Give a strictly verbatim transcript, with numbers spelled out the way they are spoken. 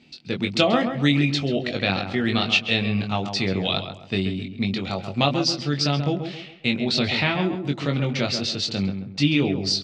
that we don't really talk about very much in Aotearoa, the mental health of mothers, for example, and also how the criminal justice system deals